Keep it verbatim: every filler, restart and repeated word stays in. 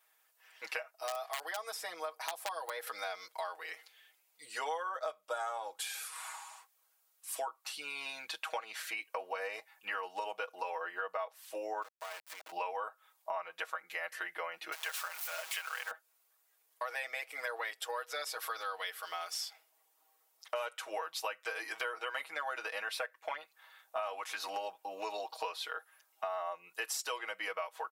Okay. Uh, are we on the same level? How far away from them are we? You're about fourteen to twenty feet away, and you're a little bit lower. You're about four to five feet lower on a different gantry going to a different uh, generator. Are they making their way towards us or further away from us? Uh, towards. Like, the, they're they're making their way to the intersect point, uh, which is a little, a little closer. Um, it's still going to be about fourteen